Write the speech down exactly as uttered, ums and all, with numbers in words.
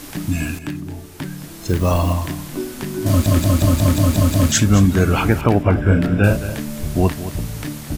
네. 제가 어, 더, 더, 더, 더, 더, 더, 더 질병제를 하겠다고 발표했는데 못